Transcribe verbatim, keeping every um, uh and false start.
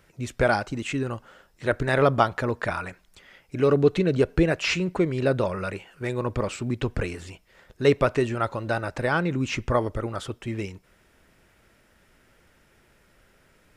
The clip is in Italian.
Disperati decidono di rapinare la banca locale. Il loro bottino è di appena cinquemila dollari, vengono però subito presi. Lei patteggia una condanna a tre anni, lui ci prova per una sotto i venti.